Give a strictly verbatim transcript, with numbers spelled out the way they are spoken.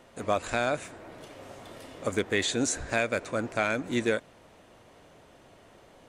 About half of the patients have at one time either